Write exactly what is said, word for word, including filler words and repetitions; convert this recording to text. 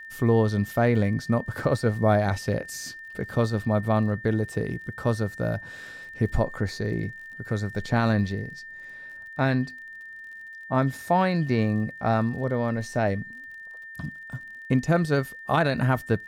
flaws and failings, not because of my assets, because of my vulnerability, because of the hypocrisy, because of the challenges. And I'm finding, um, what do I want to say? In terms of, I don't have the